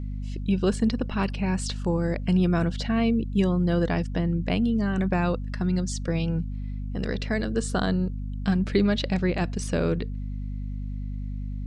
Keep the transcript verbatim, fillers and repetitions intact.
If you've listened to the podcast for any amount of time, you'll know that I've been banging on about the coming of spring and the return of the sun on pretty much every episode.